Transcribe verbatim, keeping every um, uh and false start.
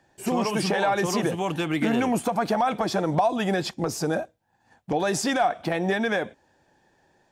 Suruçlu şelalesiyle ünlü Mustafa Kemal Paşa'nın Bal Ligi'ne çıkmasını, dolayısıyla kendilerini ve